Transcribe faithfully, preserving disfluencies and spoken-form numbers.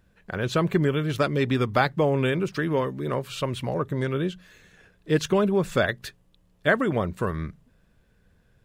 And in some communities, that may be the backbone industry, or, you know, some smaller communities. It's going to affect everyone from